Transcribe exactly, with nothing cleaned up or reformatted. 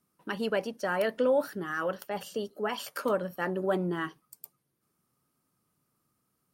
Mae hi wedi dair gloch nawr, felly gwell cwrdd â nhw yna.